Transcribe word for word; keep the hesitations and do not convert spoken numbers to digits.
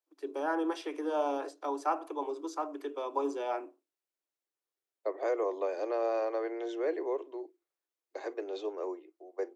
بتبقى يعني ماشية كده، أو ساعات بتبقى مظبوط ساعات بتبقى بايظة يعني. طب حلو والله. انا انا بالنسبه لي برضو بحب النظام قوي، وبد